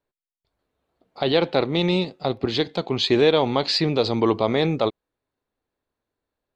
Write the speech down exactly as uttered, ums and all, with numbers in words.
A llarg termini, el projecte considera un màxim desenvolupament del